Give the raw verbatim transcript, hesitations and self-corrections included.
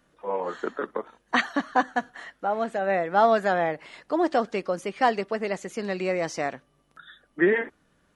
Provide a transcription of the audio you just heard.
Oh, es otra cosa. Vamos a ver, vamos a ver. ¿Cómo está usted, concejal, después de la sesión del día de ayer? Bien.